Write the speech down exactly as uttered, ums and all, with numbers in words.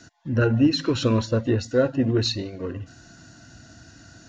Dal disco sono stati estratti due singoli.